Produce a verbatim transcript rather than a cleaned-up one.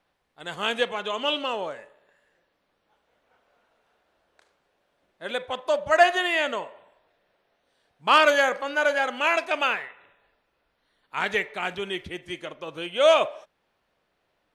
अने हांजे पाछो अमलमां होय एटले पत्तो पड़े ज नहीं एनो। बार हजार पंदर हजार माण कमाए, आज काजूनी खेती करतो थई गयो।